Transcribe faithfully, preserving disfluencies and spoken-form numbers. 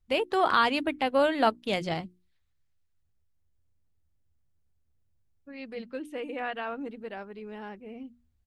दे तो आर्यभट्ट को लॉक किया जाए। तो ये बिल्कुल सही है और आप मेरी बराबरी में आ गए।